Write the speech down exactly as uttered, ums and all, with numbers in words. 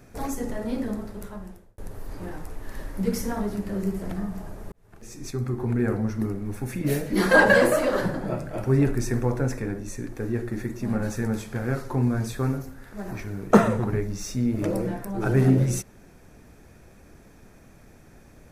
cette année dans notre travail. Voilà. D'excellents résultats aux examens. Si, si on peut combler, alors moi je me, me faufile, hein, bien sûr. Pour dire que c'est important ce qu'elle a dit, c'est-à-dire qu'effectivement l'enseignement supérieur conventionne, voilà. je, j'ai un collègue ici, et, avec les lycées.